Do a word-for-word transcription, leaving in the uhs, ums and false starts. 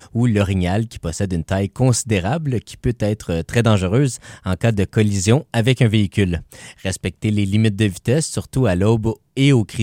ou l'orignal qui possède une taille considérable qui peut être très dangereuse en cas de collision avec un véhicule. Respectez les limites de vitesse, surtout à l'aube et au cri